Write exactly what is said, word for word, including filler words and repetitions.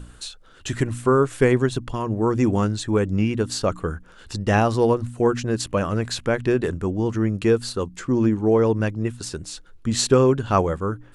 to confer favors upon worthy ones who had need of succor, to dazzle unfortunates by unexpected and bewildering gifts of truly royal magnificence, bestowed, however,